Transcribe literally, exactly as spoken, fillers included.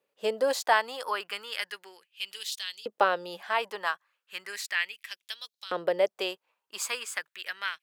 ꯍꯤꯟꯗꯨꯁꯇꯥꯅꯤ ꯑꯣꯏꯒꯅꯤ ꯑꯗꯨꯕꯨ ꯍꯤꯟꯗꯨꯁꯇꯥꯅꯤ ꯄꯥꯝꯃꯤ ꯍꯥꯏꯗꯨꯅ ꯍꯤꯟꯗꯨꯁꯇꯥꯅꯤ ꯈꯛꯇꯃꯛ ꯄꯥꯝꯕ ꯅꯠꯇꯦ, ꯏꯁꯩ ꯁꯛꯄꯤ ꯑꯃ